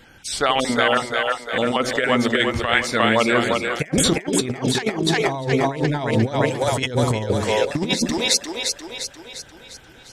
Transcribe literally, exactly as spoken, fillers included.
selling there, and what's getting the big price and what isn't.